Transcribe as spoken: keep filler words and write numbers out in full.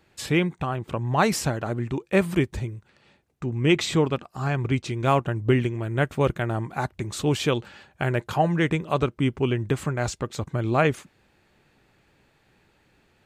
Same time, from my side, I will do everything to make sure that I am reaching out and building my network, and I'm acting social and accommodating other people in different aspects of my life.